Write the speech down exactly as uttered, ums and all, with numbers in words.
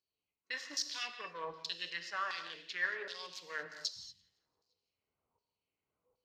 This is comparable to the design of Jerry Molesworth's